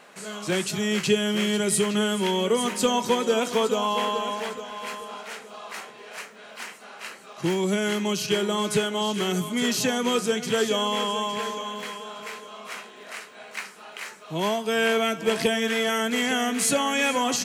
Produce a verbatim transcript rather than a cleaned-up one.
ذکری که میرسونه ما رو تا خود خدا، کوه مشکلات ما محو میشه با ذکر یار. عاقبت به خیر یعنی همسایه باش